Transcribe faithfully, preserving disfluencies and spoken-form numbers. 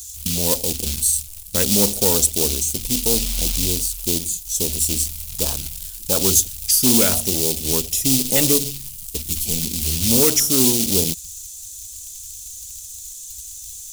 more openness, right? More porous borders for people, ideas, goods, services, done. That was true after World War Two ended. It became even more true when